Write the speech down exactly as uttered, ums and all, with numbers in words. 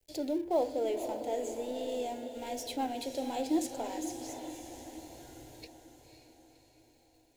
Tudo um pouco, eu leio fantasia, mas ultimamente eu tô mais nas clássicas.